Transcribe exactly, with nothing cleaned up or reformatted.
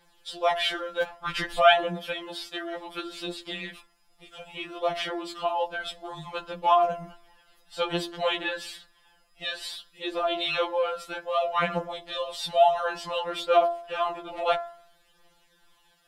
This lecture that Richard Feynman, the famous theoretical physicist, gave, he, he, the lecture was called "There's Room at the Bottom." So his point is, his his idea was that, well, why don't we build smaller and smaller stuff down to the molecular